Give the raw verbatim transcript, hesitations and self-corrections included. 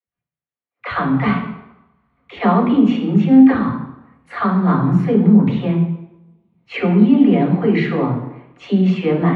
唐代，调地秦京道，苍狼岁暮天。琼音莲会硕，积雪满